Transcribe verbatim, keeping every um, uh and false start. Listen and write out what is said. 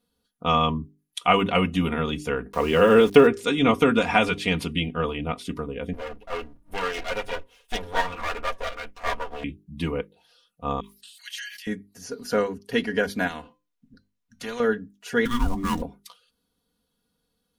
Um, I would I would do an early third, probably, or a third, you know, third that has a chance of being early, not super late. I think I would, I would very, I'd have to think long and hard about that, and I'd probably do it. Um, so take your guess now. Dillard trade.